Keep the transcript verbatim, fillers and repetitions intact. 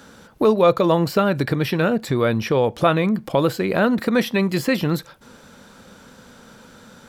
will work alongside the Commissioner to ensure planning, policy and commissioning decisions